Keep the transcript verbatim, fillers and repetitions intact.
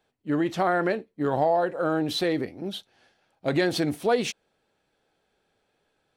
your retirement, your hard-earned savings, against inflation.